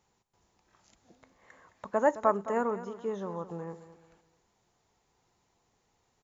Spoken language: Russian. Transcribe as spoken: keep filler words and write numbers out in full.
показать пантеру дикие животные